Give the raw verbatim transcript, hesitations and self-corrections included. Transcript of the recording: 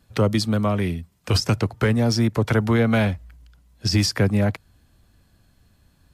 To, aby sme mali dostatok peňazí, potrebujeme získať nejaké